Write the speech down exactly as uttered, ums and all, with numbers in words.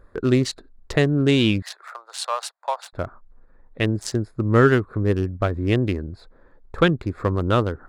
at least ten leagues from the Sasposta, and since the murder committed by the Indians, twenty from another.